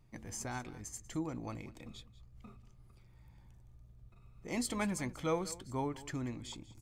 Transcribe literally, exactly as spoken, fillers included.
and the saddle is two and one eighth inch. The instrument is an enclosed gold tuning machine.